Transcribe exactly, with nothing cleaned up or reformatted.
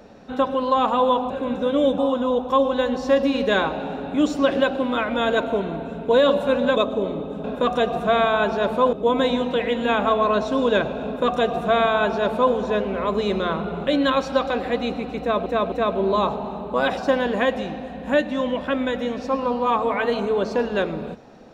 اتقوا الله وقكم ذنوب، قولوا قولا سديدا يصلح لكم أعمالكم ويغفر لكم فقد فاز فوزا، ومن يطع الله ورسوله فقد فاز فوزا عظيما. إن أصدق الحديث كتاب, كتاب الله، وأحسن الهدي هدي محمد صلى الله عليه وسلم،